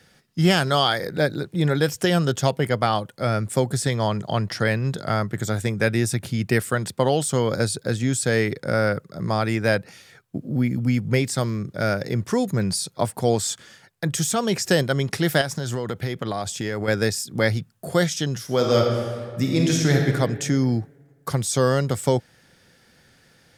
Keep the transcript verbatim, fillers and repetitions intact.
Yeah, no, I, let, you know, let's stay on the topic about um, focusing on on trend um, because I think that is a key difference. But also, as as you say, uh, Marty, that we we made some uh, improvements, of course, and to some extent. I mean, Cliff Asness wrote a paper last year where this where he questioned whether the industry had become too concerned or focused